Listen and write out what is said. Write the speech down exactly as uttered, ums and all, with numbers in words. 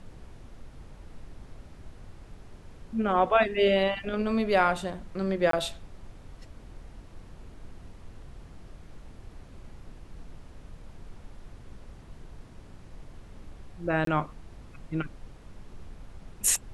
No, poi le- non, non mi piace, non mi piace. Beh, no. No.